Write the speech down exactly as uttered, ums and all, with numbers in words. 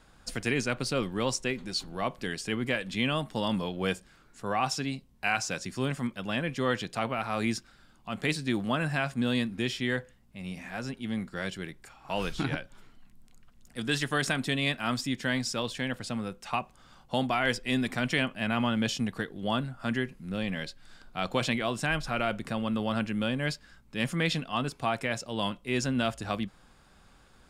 For today's episode of Real Estate Disruptors, today we got Gino Palumbo with Ferocity Assets. He flew in from Atlanta, Georgia, to talk about how he's on pace to do one and a half million this year, and he hasn't even graduated college yet. If this is your first time tuning in, I'm Steve Trang, sales trainer for some of the top home buyers in the country, and I'm on a mission to create one hundred millionaires. Uh, question I get all the time is, how do I become one of the one hundred millionaires? The information on this podcast alone is enough to help you